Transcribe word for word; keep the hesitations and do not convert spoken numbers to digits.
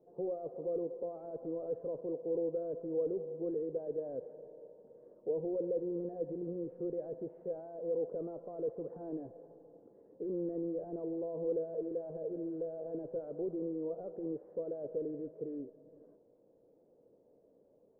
هو أفضل الطاعات وأشرف القربات ولب العبادات، وهو الذي من أجله شرعت الشعائر، كما قال سبحانه: إنني أنا الله لا إله إلا أنا فاعبدني وأقم الصلاة لذكري.